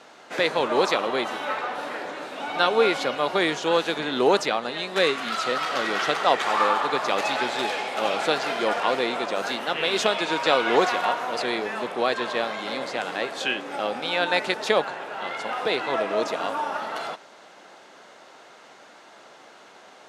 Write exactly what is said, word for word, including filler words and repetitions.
背后裸脚的位置。那为什么会说这个是裸脚呢？因为以前呃有穿道袍的这个脚技就是呃算是有袍的一个脚技，那没穿这就叫裸脚。那所以我们的国外就这样沿用下来。是呃 near naked choke 啊，从背后的裸脚。